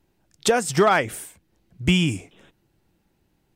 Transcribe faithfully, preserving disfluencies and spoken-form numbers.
Just drive. B.